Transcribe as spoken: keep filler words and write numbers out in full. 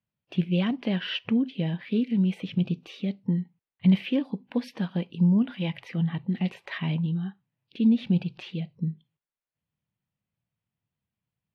die während der Studie regelmäßig meditierten, eine viel robustere Immunreaktion hatten als Teilnehmer, die nicht meditierten.